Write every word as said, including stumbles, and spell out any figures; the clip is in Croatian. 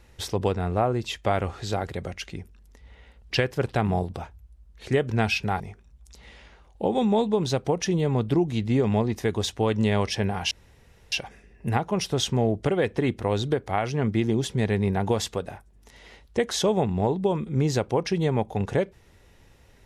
Slobodan Lalić, paroh zagrebački. Četvrta molba. Hljeb naš dani. Ovom molbom započinjemo drugi dio molitve Gospodnje Oče naš. Nakon što smo u prve tri prozbe pažnjom bili usmjereni na Gospoda, tek s ovom molbom mi započinjemo konkretno